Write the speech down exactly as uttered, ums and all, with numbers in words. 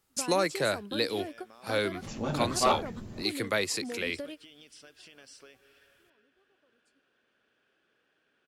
It's like a little home console that you can basically